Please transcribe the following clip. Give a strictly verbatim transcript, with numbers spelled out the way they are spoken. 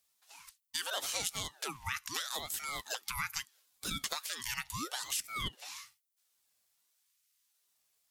Even if he's not directly involved or directly impacting any